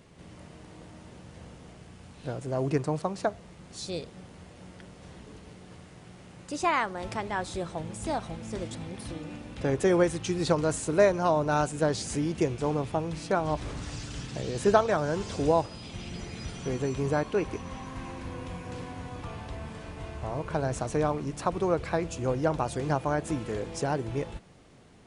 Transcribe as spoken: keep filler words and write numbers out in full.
那这在五点钟方向。是。接下来我们看到是红色，红色的虫族。对，这一位是橘子熊的 Slan 哈，那是在十一点钟的方向哦，也是张两人图哦，所以这一定是在对点。好，看来傻塞要以差不多的开局哦，一样把水晶塔放在自己的家里面。